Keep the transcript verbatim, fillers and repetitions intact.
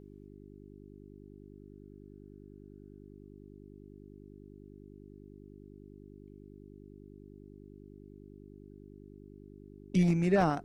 Y mirá,